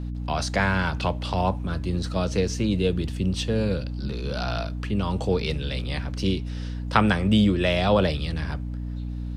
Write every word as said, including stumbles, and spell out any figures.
ออสการ์ท็อปท็อปมาร์ตินสกอร์เซซีเดวิดฟินเชอร์หรือพี่น้องโคเอนอะไรเงี้ยครับที่ทำหนังดีอยู่แล้วอะไรเงี้ยนะครับ